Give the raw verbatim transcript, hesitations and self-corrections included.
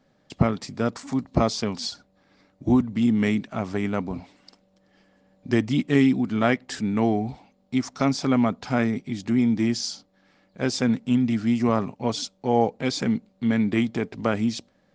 that food parcels would be made available. The D A would like to know if Councillor Mathai is doing this as an individual or, or as a mandated by his